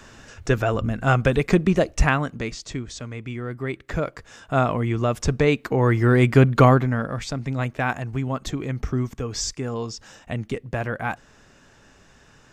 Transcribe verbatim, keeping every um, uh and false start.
development. Um, but it could be like talent-based too. So maybe you're a great cook, uh, or you love to bake, or you're a good gardener or something like that. And we want to improve those skills and get better at